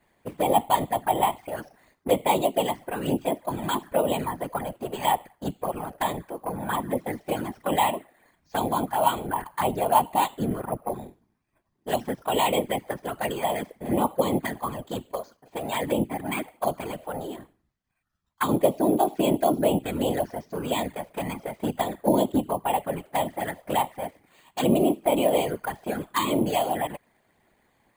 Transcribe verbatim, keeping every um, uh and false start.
Iztapalapa Palacios detalla que las provincias con más problemas de conectividad y por lo tanto con más deserción escolar son Huancabamba, Ayabaca y Morropón. Los escolares de estas localidades no cuentan con equipos, señal de internet o telefonía. Aunque son doscientos veinte mil los estudiantes que necesitan un equipo para conectarse a las clases, el Ministerio de Educación ha enviado la